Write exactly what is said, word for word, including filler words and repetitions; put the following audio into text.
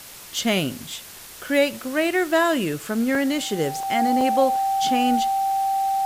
Change. Create greater value from your initiatives and enable change